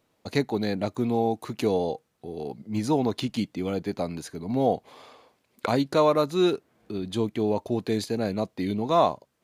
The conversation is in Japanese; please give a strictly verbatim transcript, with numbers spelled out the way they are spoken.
結構ね酪農苦境未曾有の危機って言われてたんですけども、相変わらず状況は好転してないなっていうのが